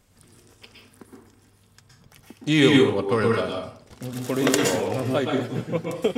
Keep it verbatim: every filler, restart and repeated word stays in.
いいよ、これ取れた。これ以上入ってる。